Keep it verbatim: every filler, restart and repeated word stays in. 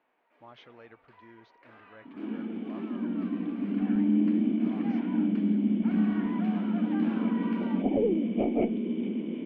Masha later produced and directed Reverend Buffalo.